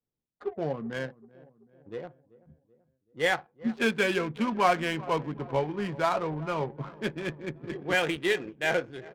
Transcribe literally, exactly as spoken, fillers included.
Come on, man. Yeah. Yeah. You said that, yo, Tupac ain't fuck with the police. I don't know. Well, he didn't. That was